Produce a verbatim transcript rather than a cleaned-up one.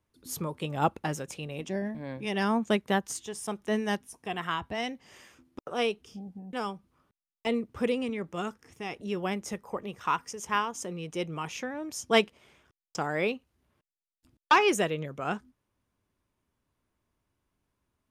smoking up as a teenager, mm. you know, like that's just something that's gonna happen. But like, mm-hmm. you know, and putting in your book that you went to Courtney Cox's house and you did mushrooms, like, sorry, why is that in your book?